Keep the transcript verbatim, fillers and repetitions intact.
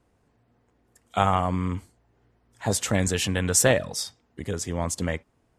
um, has transitioned into sales because he wants to make